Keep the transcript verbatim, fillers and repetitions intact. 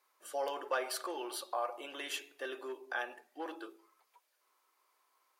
Followed by schools are English, Telugu and Urdu.